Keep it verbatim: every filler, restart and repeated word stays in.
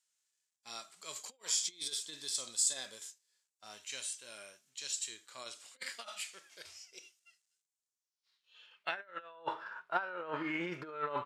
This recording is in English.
Uh, of course, Jesus did this on the Sabbath, uh, just uh, just to cause more controversy. I don't know. I don't know if he's doing it on